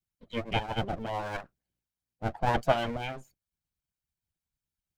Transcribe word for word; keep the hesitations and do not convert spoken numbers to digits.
you can get a little bit more what quad time was.